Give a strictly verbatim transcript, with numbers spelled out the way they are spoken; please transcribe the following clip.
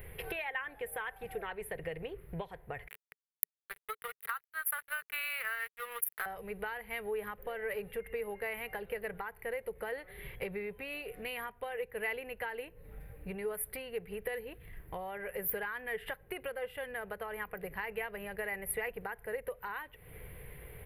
के ऐलान के साथ ये चुनावी सरगर्मी बहुत बढ़ गई। तो छात्र संघ के जो उम्मीदवार हैं वो यहाँ पर एकजुट भी हो गए हैं। कल की अगर बात करें तो कल एबीवीपी ने यहाँ पर एक रैली निकाली यूनिवर्सिटी के भीतर ही, और इस दौरान शक्ति प्रदर्शन बतौर यहाँ पर दिखाया गया। वहीं अगर एनएसयूआई की बात करें तो आज